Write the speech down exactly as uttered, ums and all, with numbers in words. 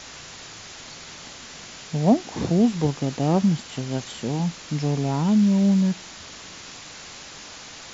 вонг фу с благодарностью за все джулиани умер